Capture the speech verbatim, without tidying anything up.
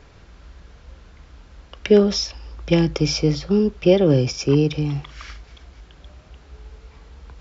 пес пятый сезон первая серия